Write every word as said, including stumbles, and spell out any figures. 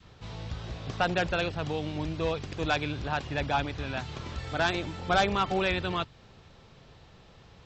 Standard talaga sa buong mundo. Ito lagi lahat ginagamit nila. Maraming, maraming mga kulay nito mga